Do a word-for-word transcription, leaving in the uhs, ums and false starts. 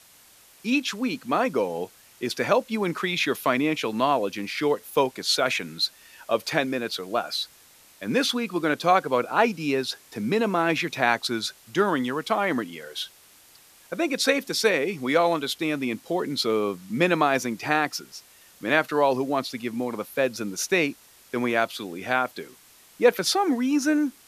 Each week, my goal is to help you increase your financial knowledge in short, focused sessions of ten minutes or less. And this week, we're going to talk about ideas to minimize your taxes during your retirement years. I think it's safe to say we all understand the importance of minimizing taxes. I mean, after all, who wants to give more to the feds and the state than we absolutely have to? Yet, for some reason,